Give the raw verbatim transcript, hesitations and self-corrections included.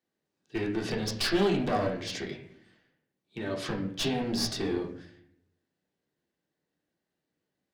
the, the fitness trillion dollar industry, you know, from gyms to